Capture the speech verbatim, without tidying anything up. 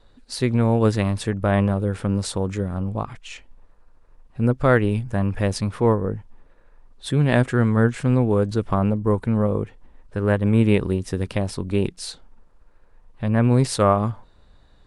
Signal was answered by another from the soldier on watch, and the party, then passing forward, soon after emerged from the woods upon the broken road that led immediately to the castle gates, and Emily saw,